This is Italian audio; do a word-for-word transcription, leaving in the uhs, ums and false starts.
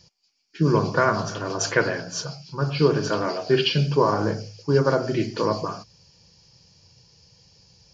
Più lontana sarà la scadenza, maggiore sarà la percentuale cui avrà diritto la banca.